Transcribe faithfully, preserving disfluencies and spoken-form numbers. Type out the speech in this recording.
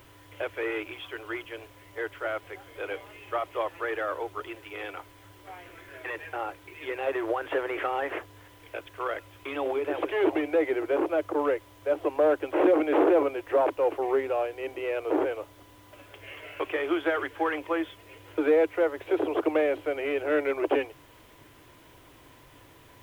F A A Eastern Region air traffic that have dropped off radar over Indiana. And it's uh, United one seventy-five? That's correct. You know where that was? Excuse me, negative. That's not correct. That's American seventy-seven that dropped off a radar in Indiana Center. Okay, who's that reporting, please? The Air Traffic Systems Command Center here in Herndon, Virginia.